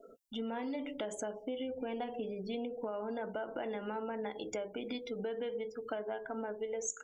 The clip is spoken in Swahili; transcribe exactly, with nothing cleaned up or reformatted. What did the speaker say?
Jumanne tutasafiri kwenda kijijini kuwaona baba na mama na itabidi tubebe vitu kadhaa kama vile